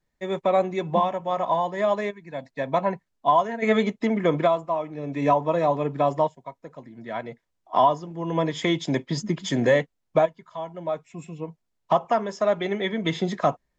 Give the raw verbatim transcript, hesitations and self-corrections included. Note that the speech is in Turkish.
eve falan diye bağıra bağıra ağlaya ağlaya eve girerdik yani. Ben hani ağlayarak eve gittiğimi biliyorum. Biraz daha oynayalım diye yalvara yalvara biraz daha sokakta kalayım diye. Hani ağzım burnum hani şey içinde pislik içinde. Belki karnım aç susuzum. Hatta mesela benim evim beşinci kat.